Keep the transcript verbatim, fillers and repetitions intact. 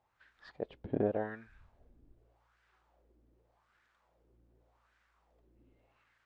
sketch pattern.